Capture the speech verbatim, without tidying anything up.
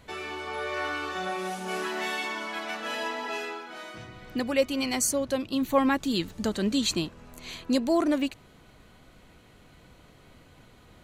Në buletinin e sotëm informativ do të ndiqni: një burr në Viktorinë